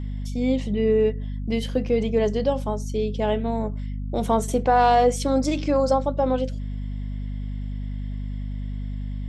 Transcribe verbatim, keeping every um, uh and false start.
de, de trucs euh, dégueulasses dedans. Enfin, c'est carrément. Enfin, c'est pas. Si on dit qu'aux enfants de pas manger trop